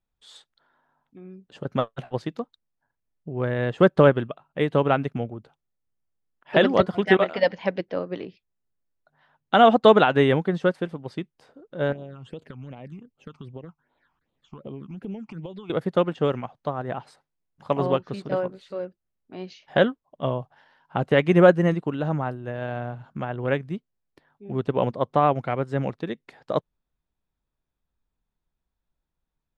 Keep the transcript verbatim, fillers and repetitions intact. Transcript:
مم. شويه ملح بسيطه، وشويه توابل بقى، اي توابل عندك موجوده. طب حلو، انت لما هتخلطي تعمل كده بقى. بتحب التوابل ايه؟ انا بحط توابل عاديه، ممكن شويه فلفل بسيط، آه شويه كمون عادي، شويه كزبره، شو... ممكن ممكن برضه يبقى في توابل شاورما احطها عليها احسن. خلص بقى اه، في القصه دي توابل خالص. شوية. ماشي. حلو. اه. هتعجني بقى الدنيا دي كلها مع ال مع الوراك دي، مم. وتبقى متقطعه مكعبات زي ما قلت لك.